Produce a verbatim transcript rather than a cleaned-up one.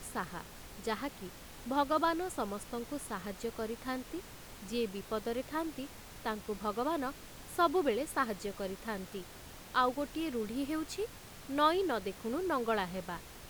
ସାହା, ଯାହାକି ଭଗବାନ ସମସ୍ତଙ୍କୁ ସାହାଯ୍ୟ କରିଥାନ୍ତି। ଯିଏ ବିପଦରେ ଥାନ୍ତି ତାଙ୍କୁ ଭଗବାନ ସବୁବେଳେ ସାହାଯ୍ୟ କରିଥାନ୍ତି। ଆଉ ଗୋଟିଏ ରୂଢ଼ି ହେଉଛି ନଈ ନ ଦେଖୁଣୁ ନଙ୍ଗଳା ହେବା।